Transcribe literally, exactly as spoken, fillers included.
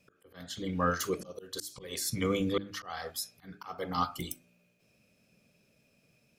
It eventually merged with other displaced New England tribes and Abenaki.